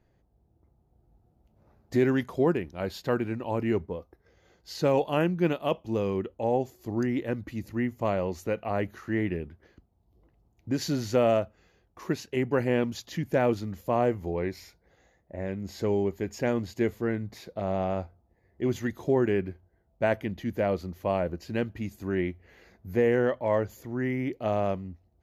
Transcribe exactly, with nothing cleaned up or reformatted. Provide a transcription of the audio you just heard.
did a recording. I started an audiobook. So I'm going to upload all three M P three files that I created. This is uh, Chris Abraham's two thousand five voice. And so if it sounds different, uh, it was recorded back in two thousand five. It's an M P three. There are three um,